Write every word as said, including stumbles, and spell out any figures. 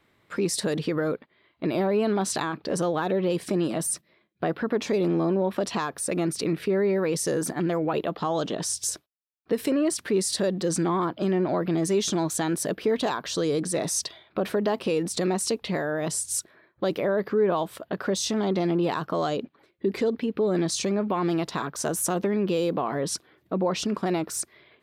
Priesthood, he wrote. An Aryan must act as a latter-day Phineas by perpetrating lone wolf attacks against inferior races and their white apologists. The Phineas priesthood does not, in an organizational sense, appear to actually exist, but for decades domestic terrorists, like Eric Rudolph, a Christian identity acolyte, who killed people in a string of bombing attacks at southern gay bars, abortion clinics,